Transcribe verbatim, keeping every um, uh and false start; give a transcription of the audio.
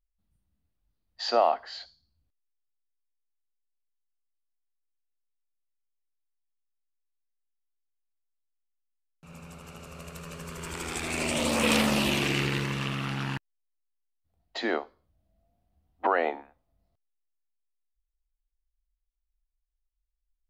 Socks. Two. Brain.